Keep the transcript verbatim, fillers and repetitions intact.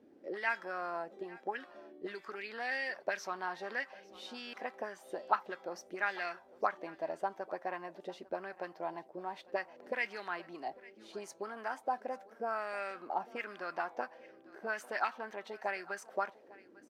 leagă timpul, lucrurile, personajele și cred că se află pe o spirală foarte interesantă pe care ne duce și pe noi pentru a ne cunoaște, cred eu, mai bine. Și spunând asta, cred că afirm deodată că se află între cei care iubesc foarte